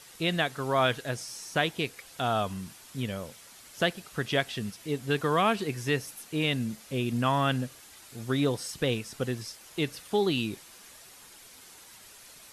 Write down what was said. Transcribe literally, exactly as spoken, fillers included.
in that garage as psychic, um, you know, psychic projections. It, the garage exists in a non-real space, but it's it's fully